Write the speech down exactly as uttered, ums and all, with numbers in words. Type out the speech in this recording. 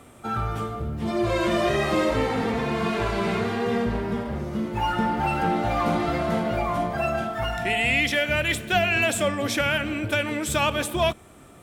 Chi dice che le stelle sono lucente non sa tu